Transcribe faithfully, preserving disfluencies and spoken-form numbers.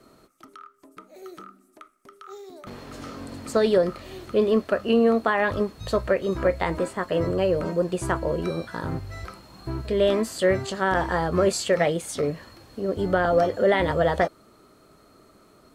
So, yun. Yun, yun yung parang super importante sa akin ngayon. Buntis ako, yung um, cleanser, tsaka uh, moisturizer. Yung iba, wala, wala na, wala tayo.